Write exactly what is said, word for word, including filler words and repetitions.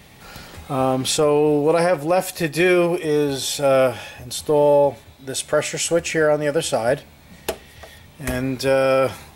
Um, so what I have left to do is uh, install this pressure switch here on the other side, and uh,